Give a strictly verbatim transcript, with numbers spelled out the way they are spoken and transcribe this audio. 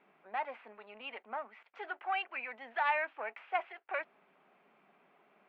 medicine when you need it most, to the point where your desire for excessive person